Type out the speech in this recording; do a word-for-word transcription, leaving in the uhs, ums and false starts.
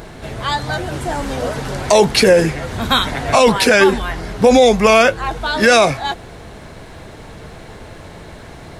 I let him tell me what to do. Okay. Okay. Come on, come on, blood. I yeah.